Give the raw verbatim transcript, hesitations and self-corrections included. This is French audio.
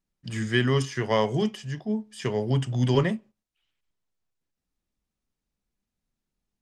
Du vélo sur euh, route, du coup? Sur route goudronnée?